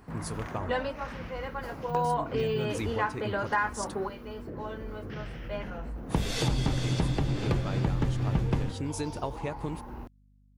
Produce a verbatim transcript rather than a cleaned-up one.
Lo mismo sucede con el juego eh, y las pelotas o juguetes con nuestros perros. Sind auch Herkunft